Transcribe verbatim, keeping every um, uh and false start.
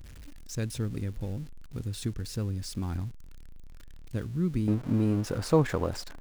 said Sir Leopold, with a supercilious smile, that Ruby means a socialist,